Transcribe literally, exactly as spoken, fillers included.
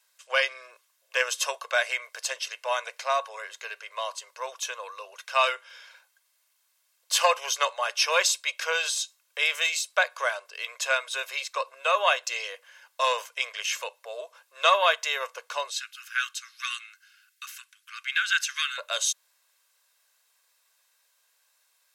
when there was talk about him potentially buying the club, or it was going to be Martin Broughton or Lord Coe, Todd was not my choice because of his background in terms of he's got no idea of English football, no idea of the concept of how to run a football club. He knows how to run a